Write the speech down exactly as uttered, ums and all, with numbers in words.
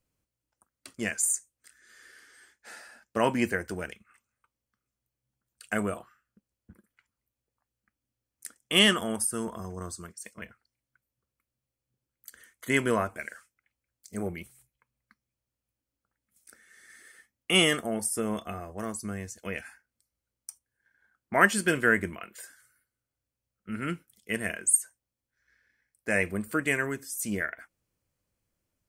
Yes. But I'll be there at the wedding. I will. And also, uh, what else am I going to say? Oh, yeah. Today will be a lot better. It will be. And also, uh, what else am I going to say? Oh, yeah. March has been a very good month. Mm-hmm. It has. That I went for dinner with Sierra.